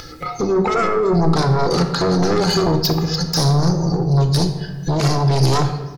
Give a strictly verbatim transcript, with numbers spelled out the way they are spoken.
umugore w'uyu mugabo akaba yaraherutse gufatanywa mu mujyi wihambiriyeho